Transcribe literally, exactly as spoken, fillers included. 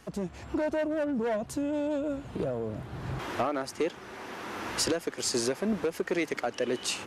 ገጠር ወልዷት ያው አሁን አስቴር ስለ ፍቅር ሲዘፈን በፍቅር የተቃጠለች